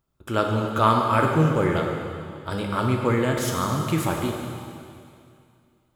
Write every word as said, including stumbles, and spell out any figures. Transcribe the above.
ताका लागून काम आडकून पडलां आनी आमी पडल्यात सामकीं फाटीं.